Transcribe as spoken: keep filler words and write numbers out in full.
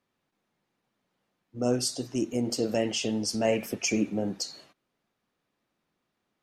Most of the interventions made for treatment